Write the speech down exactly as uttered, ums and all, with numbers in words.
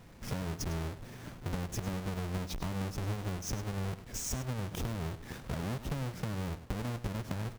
Sorry to you. But today we're gonna reach almost one hundred seven K. Like, we came from thirty, thirty-five